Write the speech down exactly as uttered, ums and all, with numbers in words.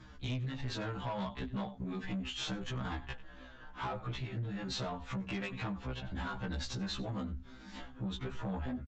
Even if his own heart did not move him so to act, how could he hinder himself from giving comfort and happiness to this woman who was before him?